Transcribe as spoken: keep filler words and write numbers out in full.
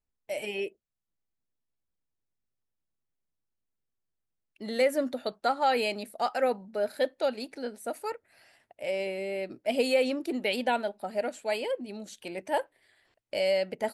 إيه، لازم تحطها يعني في أقرب خطة ليك للسفر. إيه، هي يمكن بعيدة عن القاهرة شوية، دي مشكلتها. إيه،